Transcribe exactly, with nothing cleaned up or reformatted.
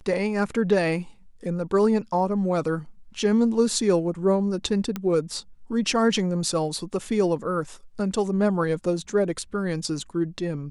Day after day, in the brilliant autumn weather, Jim and Lucille would roam the tinted woods, recharging themselves with the feel of earth until the memory of those dread experiences grew dim.